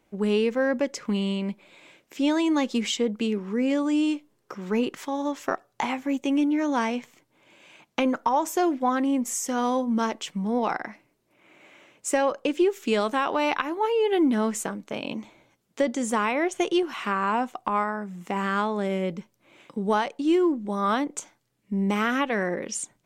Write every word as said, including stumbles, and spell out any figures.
waver between feeling like you should be really grateful for everything in your life and also wanting so much more. So if you feel that way, I want you to know something. The desires that you have are valid. What you want matters.